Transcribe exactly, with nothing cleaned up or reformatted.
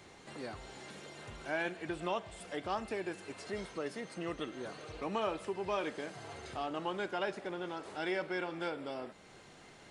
Yeah. And it is not, I can't say it is extreme spicy, it's neutral. Yeah. Roma superba irukku. நம்ம வந்து கலாய் chicken வந்து நிறைய பேர் வந்து இந்த